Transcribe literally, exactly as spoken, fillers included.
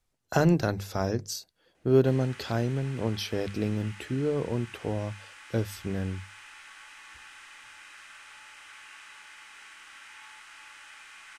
Andernfalls würde man Keimen und Schädlingen Tür und Tor öffnen.